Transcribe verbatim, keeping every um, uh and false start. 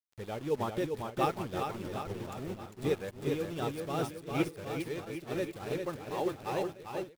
ખેલાડીઓ માટે કારની લાગણી જે રેફરીઓની આસપાસ ભીડ કરે છે અને જ્યારે પણ ફાઉલ થાય